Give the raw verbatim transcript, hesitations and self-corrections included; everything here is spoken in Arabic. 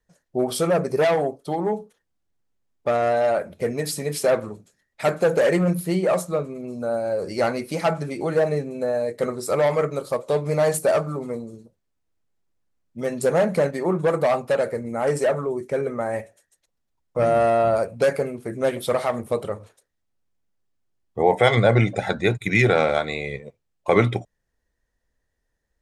ووصلها بدراعه وبطوله. فكان نفسي نفسي اقابله. حتى تقريبا في اصلا آه، يعني في حد بيقول يعني ان آه، كانوا بيسالوا عمر بن الخطاب مين عايز تقابله من من زمان، كان بيقول برضه عنترة كان عايز يقابله ويتكلم معاه. فده كان في دماغي بصراحة من فترة. هو فعلا قابل تحديات كبيره يعني، قابلته